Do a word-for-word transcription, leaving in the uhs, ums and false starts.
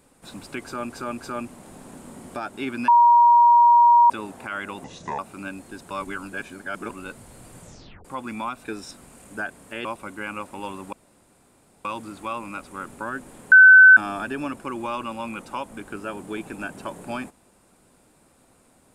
some sticks on, on, on, but even then still carried all the stuff, and then this bloke we were in dash and I built it. Probably my, because that edge off, I ground off a lot of the welds as well, and that's where it broke. Uh, I didn't want to put a weld along the top because that would weaken that top point.